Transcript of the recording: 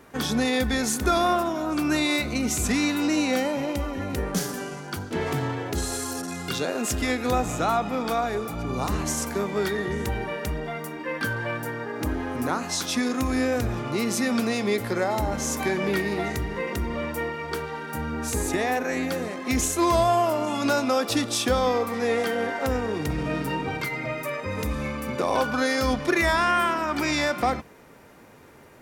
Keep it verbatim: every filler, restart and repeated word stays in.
Нежные, бездонные и сильные. Женские глаза бывают ласковы, нас чаруя неземными красками. Серые и словно ночи черные, добрые, упрямые,